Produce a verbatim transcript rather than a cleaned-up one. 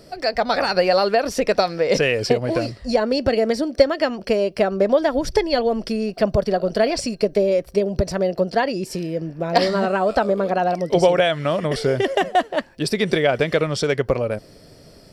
Que, que m'agrada, i a l'Albert sí que també. Sí, sí, home, i tant. Ui, i a mi, perquè a més és un tema que, que, que em ve molt de gust tenir algú amb qui que em porti la contrària, sí que té, té un pensament contrari, i si em va donar la raó també m'agradarà moltíssim. Ho veurem, no? No ho sé. Jo estic intrigat, eh? Encara no sé de què parlarem.